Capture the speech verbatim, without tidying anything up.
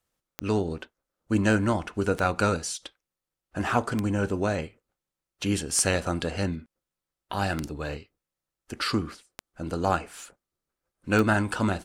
Lord, we know not whither thou goest, and how can we know the way? Jesus saith unto him, I am the way, the truth, and the life. No man cometh